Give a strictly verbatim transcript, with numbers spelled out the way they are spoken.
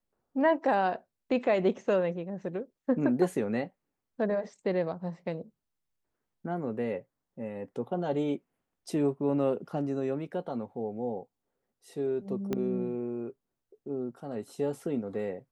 なんか理解できそうな気がする。うん、ですよね。それを知ってれば確かに。なので、えーっと、かなり中国語の漢字の読み方の方も習得、かなりしやすいので、